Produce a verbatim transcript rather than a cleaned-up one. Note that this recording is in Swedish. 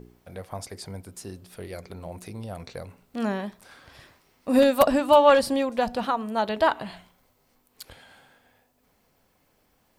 Det fanns liksom inte tid för egentligen någonting egentligen. Nej. Och hur, hur, vad var det som gjorde att du hamnade där?